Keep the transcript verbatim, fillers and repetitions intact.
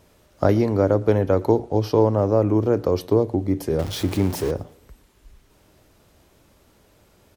Haien garapenerako oso ona da lurra eta hostoak ukitzea, zikintzea.